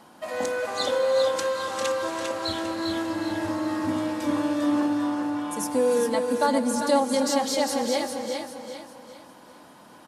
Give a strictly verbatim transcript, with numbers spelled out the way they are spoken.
C'est ce que la plupart des visiteurs viennent chercher à Fontvieille.